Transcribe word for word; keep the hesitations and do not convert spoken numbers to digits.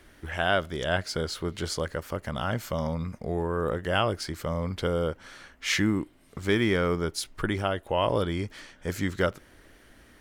have the access with just like a fucking iPhone or a Galaxy phone to shoot video that's pretty high quality. If you've got